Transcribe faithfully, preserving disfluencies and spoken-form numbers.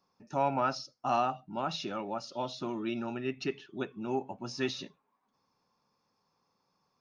Thomas R. Marshall was also re-nominated with no opposition.